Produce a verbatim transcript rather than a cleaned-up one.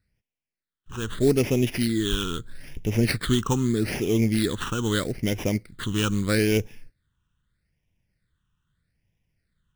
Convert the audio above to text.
sehr froh, dass er nicht die, dass er nicht dazu gekommen ist, irgendwie auf Cyberware aufmerksam zu werden, weil